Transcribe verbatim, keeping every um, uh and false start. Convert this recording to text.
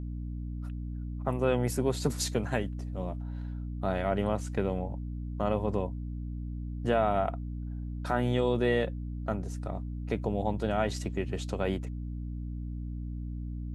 犯罪を見過ごしてほしくないっていうのが、はい、ありますけども。なるほど。じゃあ、寛容で、なんですか、結構もう本当に愛してくれる人がいいって